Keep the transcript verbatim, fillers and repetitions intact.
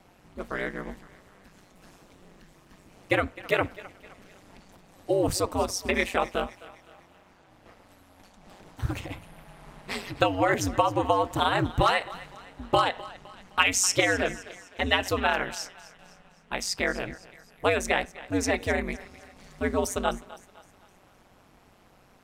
Go for air dribble. Get him, get him. Oh, so close. Maybe a shot though. Okay. The worst bump of all time, but, but, I scared him. And that's what matters. I scared him. Look at this guy. Look at this guy carrying me. Three goals to none.